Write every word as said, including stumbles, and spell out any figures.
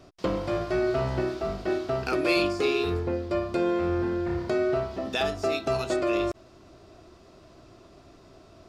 Amazing dancing on street.